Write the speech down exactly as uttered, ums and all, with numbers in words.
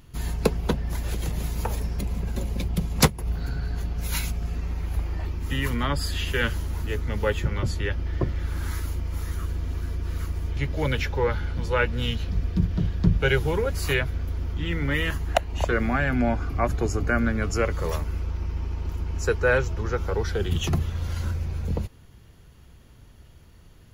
І в нас ще, як ми бачимо, у нас є віконечко в задній перегородці, і ми ще маємо автозатемнення дзеркала. Це теж дуже хороша річ.